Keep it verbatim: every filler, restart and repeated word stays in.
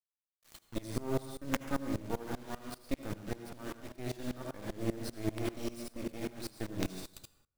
These most from important ones, the context multiplication of evidence really is the aim established.